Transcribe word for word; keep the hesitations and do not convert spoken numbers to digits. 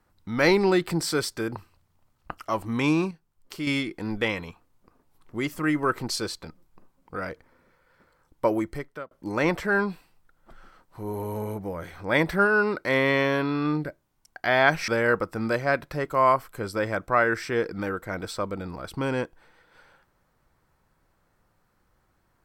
mainly consisted of me, Key, and Danny. We three were consistent, right? But we picked up Lantern. Oh, boy. Lantern and Ash there, but then they had to take off because they had prior shit and they were kind of subbing in last minute.